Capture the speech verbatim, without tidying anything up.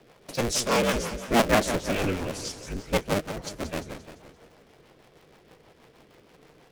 to silence the progress of the animals and people across the desert.